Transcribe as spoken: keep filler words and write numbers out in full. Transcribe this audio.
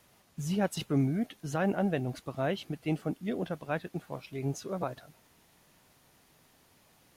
Sie hat sich bemüht, seinen Anwendungsbereich mit den von ihr unterbreiteten Vorschlägen zu erweitern.